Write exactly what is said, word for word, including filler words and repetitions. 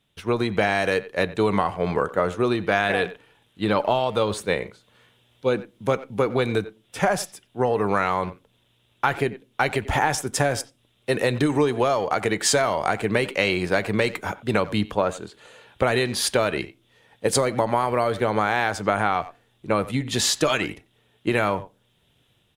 was really bad at, at doing my homework. I was really bad at, you know, all those things. But but but when the test rolled around, I could I could pass the test and, and do really well. I could excel. I could make A's. I could make, you know, B pluses. But I didn't study. And so, like, my mom would always get on my ass about how, you know, if you just studied, you know,